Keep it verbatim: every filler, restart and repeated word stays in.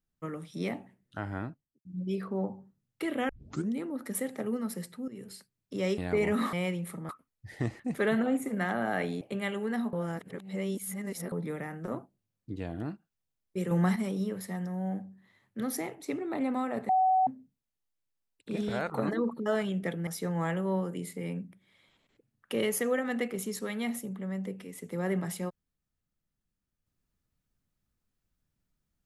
Ajá, Me dijo, qué raro, tendríamos que hacerte algunos estudios. Y ahí, mira vos. pero, de información. Pero no hice nada y en algunas bodas me dicen, y salgo llorando, Ya. pero más de ahí, o sea, no, no sé, siempre me ha llamado la atención. Qué Y raro, cuando he ¿no? buscado en internet o algo, dicen que seguramente que sí sueñas, simplemente que se te va demasiado